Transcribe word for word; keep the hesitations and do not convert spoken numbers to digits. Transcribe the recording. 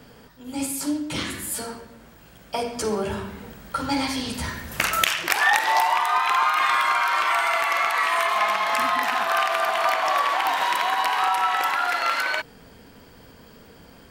Nessun cazzo è duro come la vita.